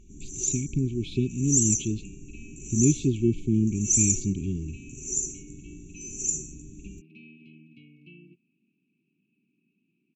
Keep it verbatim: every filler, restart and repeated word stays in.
The saplings were set in the notches, the nooses were formed and fastened on.